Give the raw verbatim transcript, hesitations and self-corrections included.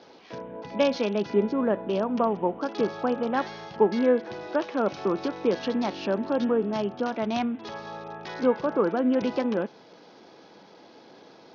Đây sẽ là chuyến du lịch để ông bầu Vũ Khắc Tiệp quay vlog cũng như kết hợp tổ chức tiệc sinh nhật sớm hơn mười ngày cho đàn em. Dù có tuổi bao nhiêu đi chăng nữa